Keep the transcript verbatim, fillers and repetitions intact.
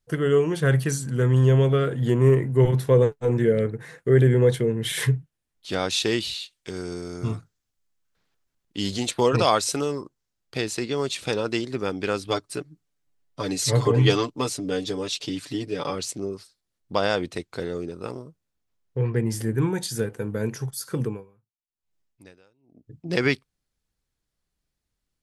Gol olmuş. Herkes Lamine Yamal'a yeni GOAT falan diyor abi. Öyle bir maç olmuş. Ya şey e, Hı. ilginç bu arada, Arsenal P S G maçı fena değildi, ben biraz baktım. Hani Abi skor on, yanıltmasın, bence maç keyifliydi. Arsenal bayağı bir tek kale oynadı ama. on ben izledim maçı zaten. Ben çok sıkıldım ama. Neden? Ne bek